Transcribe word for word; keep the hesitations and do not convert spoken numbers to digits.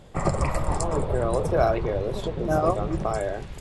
Oh girl, let's get out of here. This ship is no. like on fire.